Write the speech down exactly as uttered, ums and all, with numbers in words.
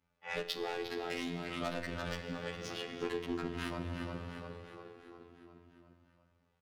Headline,